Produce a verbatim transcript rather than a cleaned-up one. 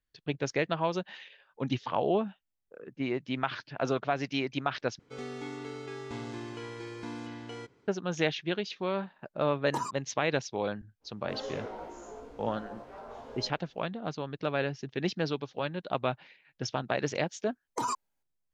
bringt das Geld nach Hause. Und die Frau, die, die macht, also quasi die, die macht das. Das ist immer sehr schwierig vor, wenn, wenn zwei das wollen, zum Beispiel. Und ich hatte Freunde, also mittlerweile sind wir nicht mehr so befreundet, aber das waren beides Ärzte.